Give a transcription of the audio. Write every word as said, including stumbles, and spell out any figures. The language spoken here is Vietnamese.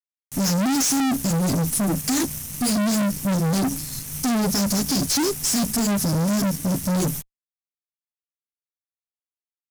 và mai răng ở huyện Phù Cát, Quy Nhơn, Bình Định. Từ vài thế kỷ trước, Di Cương và Loan một nghiệp.